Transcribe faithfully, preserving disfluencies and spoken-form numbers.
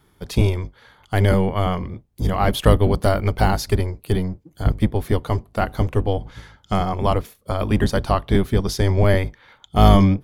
a team. I know, um, you know, I've struggled with that in the past, getting getting uh, people feel com- that comfortable. Um, a lot of uh, leaders I talk to feel the same way. Um,